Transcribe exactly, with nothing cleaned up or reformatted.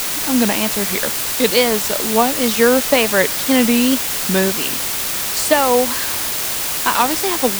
I'm gonna answer here. It is, what is your favorite Kennedy movie? So, I obviously have a